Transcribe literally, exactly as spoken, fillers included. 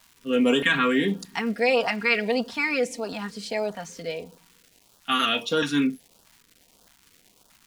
Hello, Marika. How are you? I'm great. I'm great. I'm really curious what you have to share with us today. Uh, I've chosen